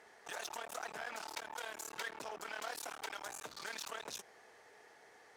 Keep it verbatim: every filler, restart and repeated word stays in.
Ja, ich meinte ein Geheimnis, bin Big Toe, bin ein Meister, bin ein Meister, nenn ich Quentin.